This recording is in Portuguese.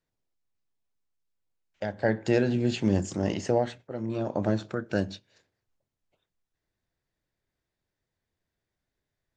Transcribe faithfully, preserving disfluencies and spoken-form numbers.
É a carteira de investimentos, né? Isso eu acho que para mim é o mais importante.